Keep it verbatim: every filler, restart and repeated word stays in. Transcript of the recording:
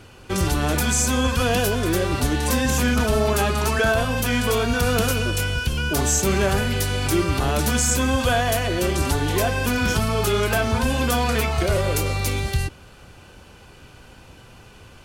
Main de sauveur, de tes yeux ont la couleur du bonheur. Au soleil de main de sauveur, il y a toujours de l'amour dans les cœurs.